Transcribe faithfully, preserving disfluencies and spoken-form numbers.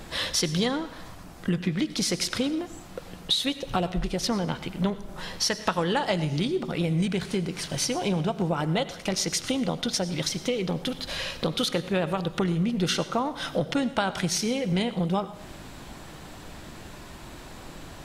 C'est bien le public qui s'exprime suite à la publication d'un article. Donc cette parole-là, elle est libre, il y a une liberté d'expression et on doit pouvoir admettre qu'elle s'exprime dans toute sa diversité et dans tout, dans tout ce qu'elle peut avoir de polémique, de choquant. On peut ne pas apprécier, mais on doit